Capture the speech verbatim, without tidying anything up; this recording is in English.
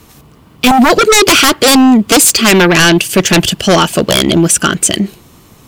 And what would need to happen this time around for Trump to pull off a win in Wisconsin?